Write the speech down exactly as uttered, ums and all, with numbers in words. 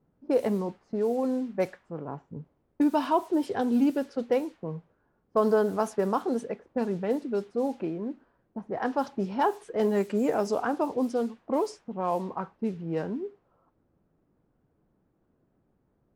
die Emotion wegzulassen. Überhaupt nicht an Liebe zu denken, sondern was wir machen, das Experiment wird so gehen, dass wir einfach die Herzenergie, also einfach unseren Brustraum aktivieren